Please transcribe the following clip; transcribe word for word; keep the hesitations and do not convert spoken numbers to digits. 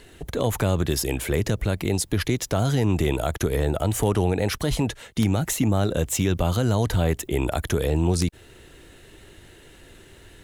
Hauptaufgabe des Inflator-Plugins besteht darin, den aktuellen Anforderungen entsprechend die maximal erzielbare Lautheit in aktuellen Musik